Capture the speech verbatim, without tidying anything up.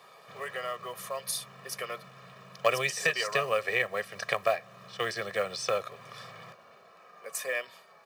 We're gonna go front. He's gonna... Why don't we sit still over here and wait for him to come back? So he's gonna go in a circle. Let's hear him.